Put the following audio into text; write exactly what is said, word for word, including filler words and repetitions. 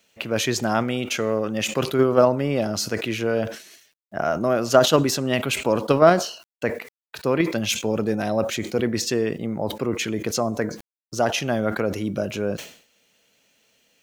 takí vaši známi, čo nešportujú veľmi a sú takí, že no, začal by som nejako športovať, tak ktorý ten šport je najlepší, ktorý by ste im odporúčili, keď sa len tak začínajú akorát hýbať, že